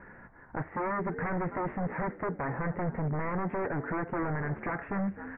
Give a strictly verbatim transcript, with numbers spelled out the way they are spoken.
A series of conversations hosted by Huntington's manager of curriculum and instruction